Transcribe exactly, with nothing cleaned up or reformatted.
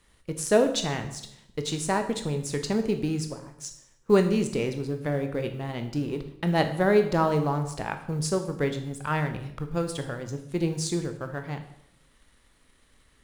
It so chanced that she sat between Sir Timothy Beeswax, who in these days was a very great man indeed, and that very Dolly Longstaff, whom Silverbridge in his irony had proposed to her as a fitting suitor for her hand.